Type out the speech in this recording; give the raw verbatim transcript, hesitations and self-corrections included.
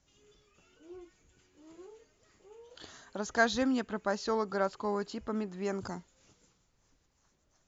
расскажи мне про поселок городского типа медвенка